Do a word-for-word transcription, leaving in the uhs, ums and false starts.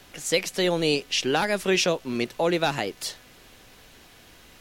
sechster Juni, Schlagerfrühschoppen mit Oliver Heid.